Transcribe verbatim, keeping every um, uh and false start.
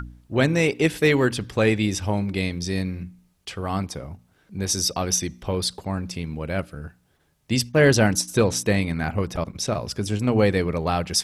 when they, if they were to play these home games in Toronto, and this is obviously post-quarantine, whatever, these players aren't still staying in that hotel themselves because there's no way they would allow just